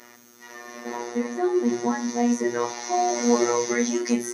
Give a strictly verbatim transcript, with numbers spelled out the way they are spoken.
There's only one place in the whole world where you can